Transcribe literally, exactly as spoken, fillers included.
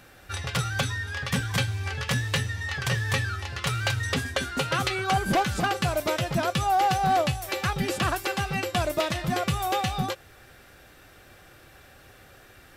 আমি আলফাজ শাহর দরবারে যাব, আমি শাহজালালের দরবারে যাব।